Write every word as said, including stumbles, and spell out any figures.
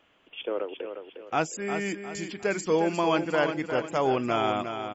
asi tichitarisao mawandiro ari kuita tsaona